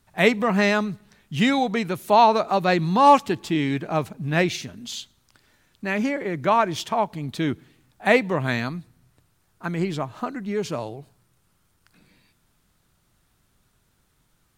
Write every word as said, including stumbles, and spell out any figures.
Abraham, you will be the father of a multitude of nations. Now here God is talking to Abraham. I mean, he's a hundred years old.